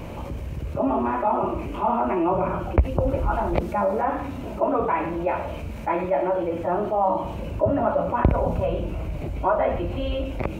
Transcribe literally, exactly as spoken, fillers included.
Cũng ông má có họ thằng ngọc vào cái cũng cái họ thằng mình câu đó cũng đâu tại vì vậy tại vì vậy nó thì sớm po cũng là họ tập phát ok họ tại cái